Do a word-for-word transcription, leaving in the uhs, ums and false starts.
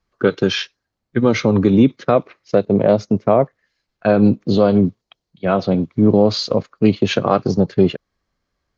göttisch immer schon geliebt habe, seit dem ersten Tag. Ähm, so ein, ja, so ein Gyros auf griechische Art ist natürlich